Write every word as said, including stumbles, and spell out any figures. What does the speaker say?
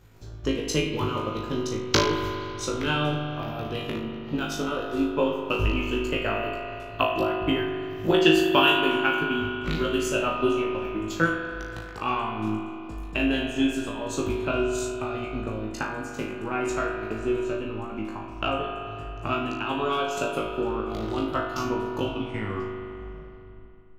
they could take one out, but they couldn't take both. So now uh, they can not so now they leave both, but they usually take out like a black beard, which is fine, but you have to be really set up losing your black beard's hurt. Um, and then Zeus is also because uh, you can go like talents, take a rise heart because Zeus, I didn't want to be caught without it. Um, and then Almiraj sets up for a one part combo with golden hair.